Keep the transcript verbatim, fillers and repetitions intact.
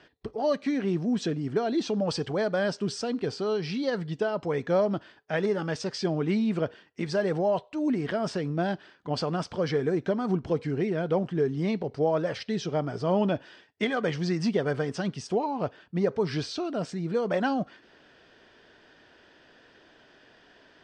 Procurez-vous ce livre-là. Allez sur mon site web, hein, c'est aussi simple que ça, j f guitar point com. Allez dans ma section livres et vous allez voir tous les renseignements concernant ce projet-là et comment vous le procurez. Hein, donc, le lien pour pouvoir l'acheter sur Amazon. Et là, ben, je vous ai dit qu'il y avait vingt-cinq histoires, mais il n'y a pas juste ça dans ce livre-là. Ben non!